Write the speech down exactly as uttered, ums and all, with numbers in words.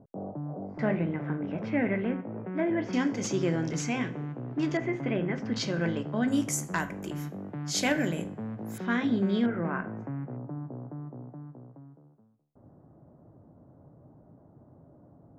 Solo en la familia Chevrolet, la diversión te sigue donde sea, mientras estrenas tu Chevrolet Onix Active. Chevrolet, find new road.